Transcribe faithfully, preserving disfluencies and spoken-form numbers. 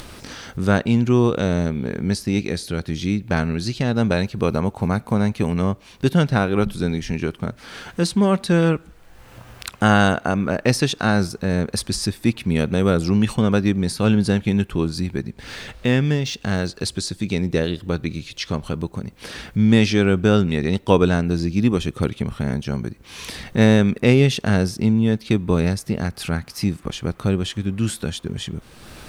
و این رو مثل یک استراتژی برنامه‌ریزی کردن برای اینکه به آدما کمک کنن که اونا بتونن تغییرات تو زندگیشون ایجاد کنن. اسمارتر اسش از اسپسیفیک میاد، من باید از رو میخونم بعد یه مثال میزنم که اینو توضیح بدیم. امش از اسپسیفیک یعنی دقیق باید بگی که چیکار میخوای بکنی. میجربل میاد یعنی قابل اندازه‌گیری باشه کاری که میخوای انجام بدی. ایش از این میاد که بایستی اترکتیو باشه، باید کاری باشه که تو دوست داشته باشی.